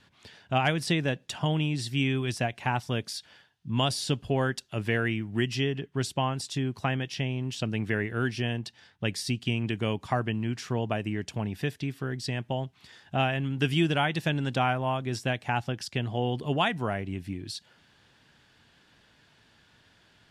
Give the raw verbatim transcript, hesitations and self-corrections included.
Uh, I would say that Tony's view is that Catholics must support a very rigid response to climate change, something very urgent, like seeking to go carbon neutral by the year twenty fifty, for example. Uh, and the view that I defend in the dialogue is that Catholics can hold a wide variety of views.